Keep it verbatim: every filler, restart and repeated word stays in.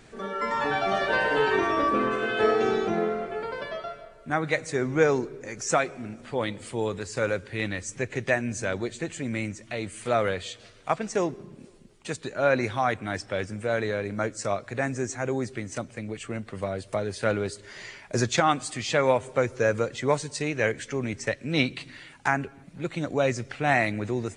Now we get to a real excitement point for the solo pianist, the cadenza, which literally means a flourish. Up until just early Haydn, I suppose, and very early Mozart, cadenzas had always been something which were improvised by the soloist as a chance to show off both their virtuosity, their extraordinary technique, and looking at ways of playing with all the